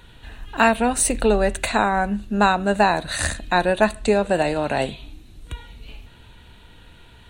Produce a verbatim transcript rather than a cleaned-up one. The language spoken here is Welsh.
Aros i glywed cân mam y ferch ar y radio fyddai orau.